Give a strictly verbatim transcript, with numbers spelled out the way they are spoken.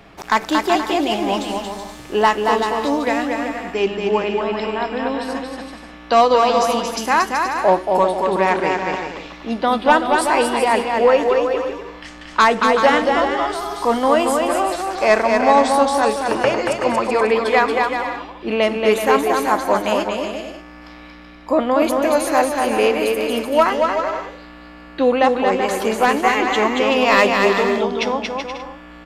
Aquí ya tenemos la costura del vuelo de la blusa, todo en zigzag o costura recta. Y nos vamos a ir al cuello ayudándonos con nuestros hermosos alfileres, como yo le llamo, y le empezamos a poner con nuestros alfileres. Igual tú la puedes desbanar, yo me ayudo mucho